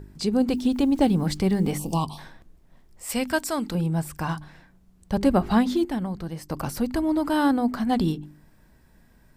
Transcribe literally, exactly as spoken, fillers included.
自分で聞いてみたりもしてるんですが、生活音といいますか、例えばファンヒーターの音ですとか、そういったものがあのかなり